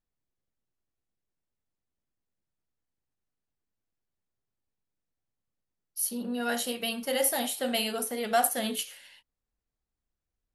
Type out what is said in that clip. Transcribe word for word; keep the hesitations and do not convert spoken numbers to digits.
Sim, eu achei bem interessante também. Eu gostaria bastante.